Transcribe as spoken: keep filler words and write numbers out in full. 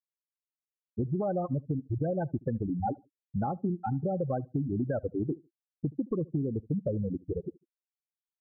உஜ்வாலா மற்றும் உஜாலா திட்டங்களினால் நாட்டின் அன்றாட வாழ்க்கை எளிதாவதோடு சுற்றுப்புற சூழலுக்கும் பயனளிக்கிறது.